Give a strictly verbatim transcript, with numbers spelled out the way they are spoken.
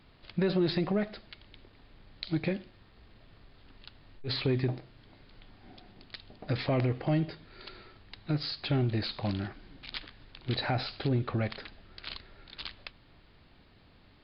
This one is incorrect. Okay. Illustrated a farther point. Let's turn this corner, which has two incorrect